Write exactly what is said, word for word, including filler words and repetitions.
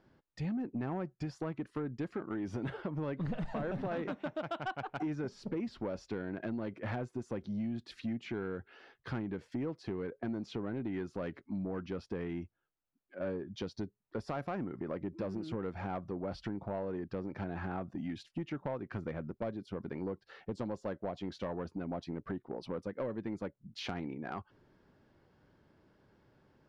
damn it, now I dislike it for a different reason. I'm like, Firefly is a space Western and like has this like used future kind of feel to it. And then Serenity is like more just a, uh, just a, a sci-fi movie. Like it doesn't mm-hmm. sort of have the Western quality. It doesn't kind of have the used future quality because they had the budget. So everything looked, it's almost like watching Star Wars and then watching the prequels where it's like, oh, everything's like shiny now.